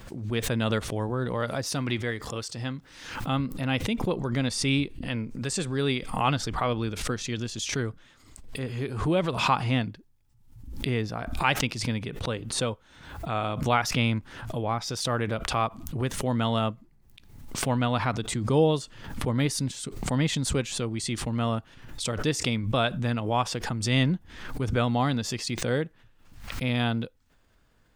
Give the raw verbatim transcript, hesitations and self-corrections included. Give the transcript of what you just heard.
with another forward or somebody very close to him. Um, and I think what we're going to see, and this is really honestly probably the first year this is true, whoever the hot hand is, I, I think is going to get played. So uh, last game, Iwasa started up top with Formella. Formella had the two goals, formation formation switch, so we see Formella start this game, but then Iwasa comes in with Belmar in the sixty-third, and